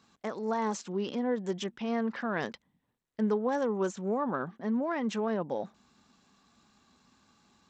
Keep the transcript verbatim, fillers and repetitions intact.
At last we entered the Japan Current, and the weather was warmer and more enjoyable.